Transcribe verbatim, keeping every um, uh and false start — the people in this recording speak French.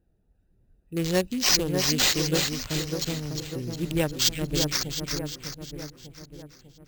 Les avis sur les échelles de William Schubert.